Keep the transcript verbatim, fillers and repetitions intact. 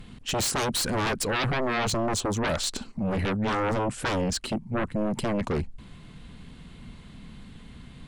She sleeps and lets all her nerves and muscles rest, while her gills and fins keep working mechanically.